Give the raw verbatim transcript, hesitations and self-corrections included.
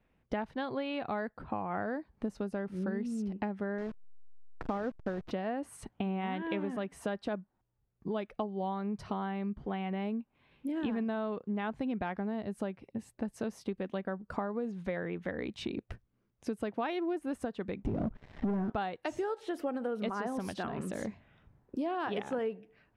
definitely our car. This was our first mm. ever car purchase, and yeah. it was like such a like a long time planning. Yeah. Even though now thinking back on it, it's like it's, that's so stupid. Like our car was very, very cheap. So it's like, why was this such a big deal? Yeah. But I feel it's just one of those it's milestones. It's just so much nicer. Yeah, yeah. It's like